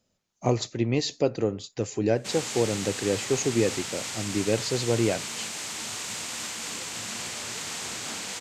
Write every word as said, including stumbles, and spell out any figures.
Els primers patrons de fullatge foren de creació soviètica, amb diverses variants.